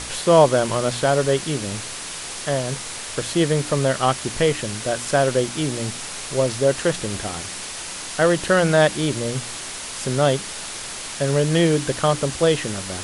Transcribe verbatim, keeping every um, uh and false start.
saw them on a Saturday evening, and, perceiving from their occupation that Saturday evening was their trysting time, I returned that evening, se'night, and renewed the contemplation of them.